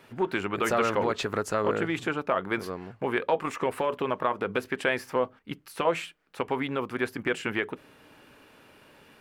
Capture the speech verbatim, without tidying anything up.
buty, żeby dojść Całe do szkoły. Całe w błocie wracały. Oczywiście, że tak. Więc mówię, oprócz komfortu naprawdę bezpieczeństwo i coś, co powinno w dwudziestym pierwszym wieku